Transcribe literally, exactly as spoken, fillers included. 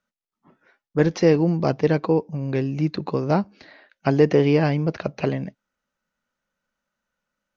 Bertze egun baterako geldituko da galdetegia hainbat katalenen.